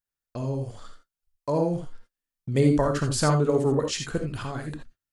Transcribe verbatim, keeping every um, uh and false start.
Oh, oh, May Bartram sounded over what she couldn't hide.